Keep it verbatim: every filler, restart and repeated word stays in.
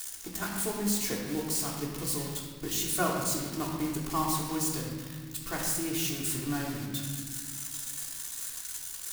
The platformist trick looked sadly puzzled, but she felt that it would not be the part of wisdom to press the issue for the moment.